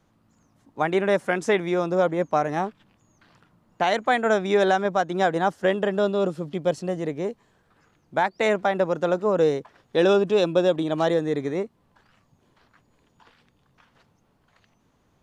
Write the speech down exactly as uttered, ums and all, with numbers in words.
வண்டியினுடைய front side view வந்து அப்படியே பாருங்கள். டயர் பாயிண்டோட வியூ எல்லாமே பார்த்தீங்க அப்படின்னா ஃப்ரண்ட் ரெண்டு வந்து ஒரு ஃபிஃப்டி பர்சன்டேஜ் இருக்குது. பேக் டயர் பாயிண்ட்டை பொறுத்தளவுக்கு ஒரு எழுபது டு எண்பது அப்படிங்கிற மாதிரி வந்து இருக்குது.